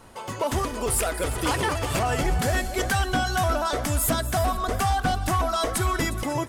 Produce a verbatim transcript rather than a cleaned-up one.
बहुत गुस्सा करती है। भाई फेंक दो ना लोढ़ा, गुस्सा कम कर थोड़ा, चूड़ी फूट